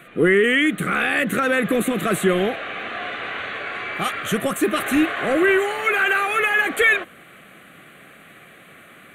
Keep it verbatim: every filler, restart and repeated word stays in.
Oui, très très belle concentration. Ah, je crois que c'est parti. Oh oui, oh là là, oh là là, quel...